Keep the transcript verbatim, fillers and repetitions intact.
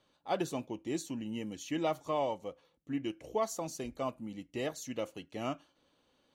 a de son côté souligné M. Lavrov. Plus de trois cent cinquante militaires sud-africains